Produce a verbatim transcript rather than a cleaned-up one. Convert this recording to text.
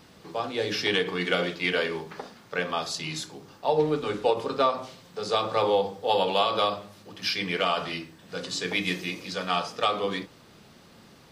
Banija i šire koji gravitiraju prema Sisku. A ovo ujedno i potvrda da zapravo ova vlada u tišini radi, da će se vidjeti iza nas tragovi.